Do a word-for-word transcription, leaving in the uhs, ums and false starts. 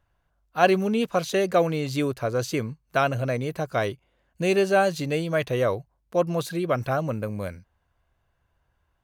आरिमुनि फारसे गावनि जिउ थाजासिम दान होनायनि थाखाय नैरोजा जिनै मायथाइयाव पद्मश्री बान्था मोनदोंमोन।